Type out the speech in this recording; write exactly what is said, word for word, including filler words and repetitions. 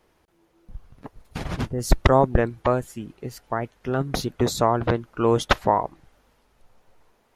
This problem per se is quite clumsy to solve in closed form.